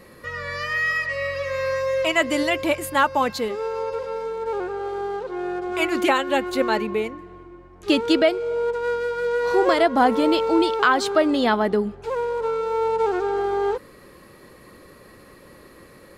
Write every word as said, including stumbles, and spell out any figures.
एना दिल ने ठेस ना पहुंचे। एनु ध्यान रखजे मारी बेन। केतकी बेन, हूँ मारा भाग्य ने उन्हें आज पर नहीं आवा दऊं।